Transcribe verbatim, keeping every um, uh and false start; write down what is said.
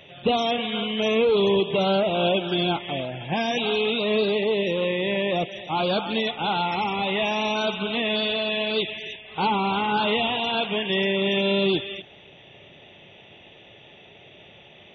دم ودمع هليت آه يا ابني آه يا ابني آه يا ابني